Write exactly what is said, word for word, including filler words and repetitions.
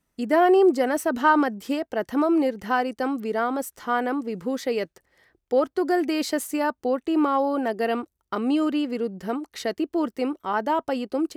इदानीं जनसभामध्ये प्रथमं निर्धारितं विरामस्थानं विभूषयत्, पोर्तुगल् देशस्य पोर्टिमाओ नगरम् अम्युरी विरुद्धं क्षतिपूर्तिम् आदापयितुं च।